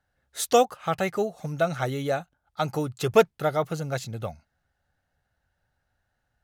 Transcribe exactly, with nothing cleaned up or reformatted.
Stock हाथाइखौ हमदां हायैआ आंखौ जोबोद रागा फोजोंगासिनो दं!